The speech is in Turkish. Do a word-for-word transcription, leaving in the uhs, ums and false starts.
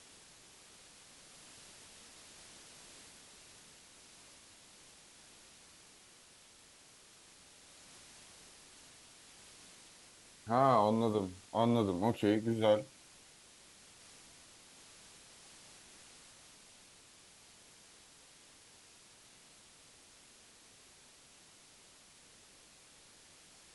Ha, anladım. Anladım. Okey, güzel.